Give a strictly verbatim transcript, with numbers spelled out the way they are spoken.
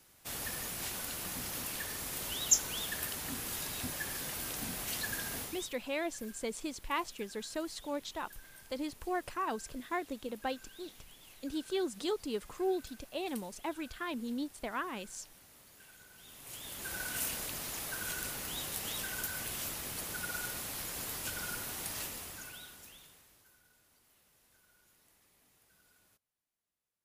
Mister Harrison says his pastures are so scorched up that his poor cows can hardly get a bite to eat, and he feels guilty of cruelty to animals every time he meets their eyes.